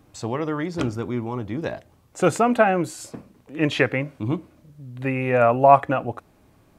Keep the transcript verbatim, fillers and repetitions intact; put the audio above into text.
So what are the reasons that we would want to do that? So sometimes in shipping, mm-hmm. the uh, lock nut will